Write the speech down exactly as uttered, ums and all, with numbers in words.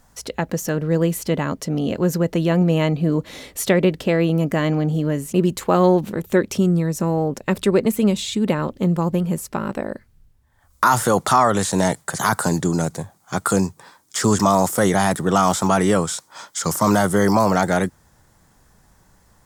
episode really stood out to me. It was with a young man who started carrying a gun when he was maybe twelve or thirteen years old after witnessing a shootout involving his father. I felt powerless in that because I couldn't do nothing. I couldn't choose my own fate. I had to rely on somebody else. So from that very moment, I got to